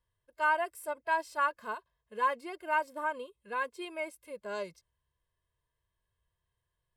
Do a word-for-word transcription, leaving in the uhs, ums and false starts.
सरकारक सबटा शाखा राज्यक राजधानी राँची मे स्थित अछि।